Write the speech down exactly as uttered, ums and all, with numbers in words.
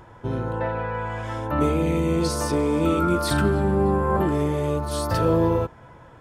Missing its true, its toll.